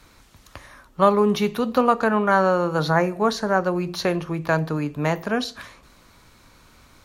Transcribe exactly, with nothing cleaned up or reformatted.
La longitud de la canonada de desaigüe serà de huit-cents vuitanta-huit metres